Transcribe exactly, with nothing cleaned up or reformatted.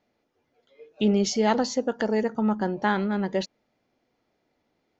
Inicià la seva carrera com a cantant en aquesta ciutat.